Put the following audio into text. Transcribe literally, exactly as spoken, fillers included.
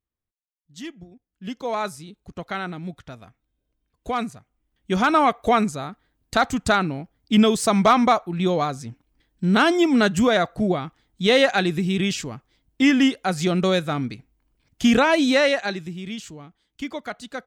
Jibu liko wazi kutokana na muktadha. Kwanza, Yohana wa kwanza tatu tano ina usambamba ulio wazi. Nanyi mnajua ya kuwa yeye alidhihirishwa ili aziondoe dhambi. Kirai yeye alidhihirishwa kiko katika